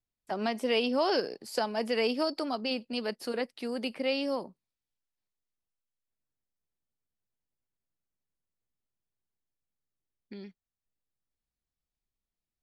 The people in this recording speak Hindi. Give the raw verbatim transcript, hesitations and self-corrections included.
समझ रही हो? समझ रही हो तुम अभी इतनी बदसूरत क्यों दिख रही हो? हम्म।